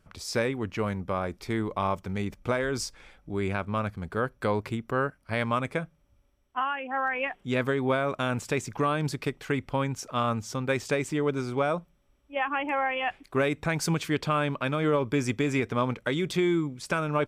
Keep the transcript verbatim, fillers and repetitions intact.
To say we're joined by two of the Meath players. We have Monica McGurk, goalkeeper. Hiya, Monica. Hi, how are you? Yeah, very well. And Stacey Grimes, who kicked three points on Sunday. Stacey, you're with us as well? Yeah, hi, how are you? Great, thanks so much for your time. I know you're all busy, busy at the moment. Are you two standing right